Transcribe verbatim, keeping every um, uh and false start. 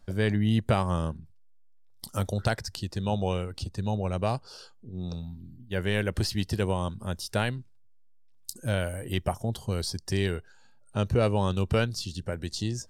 avait lui par un un contact qui était membre qui était membre là-bas. On, il y avait la possibilité d'avoir un, un tea time euh, et par contre c'était un peu avant un open si je dis pas de bêtises